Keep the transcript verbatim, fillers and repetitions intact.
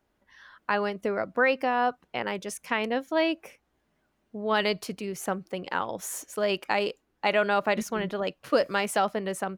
I went through a breakup and I just kind of like wanted to do something else. So, like I I don't know if I just wanted to like put myself into something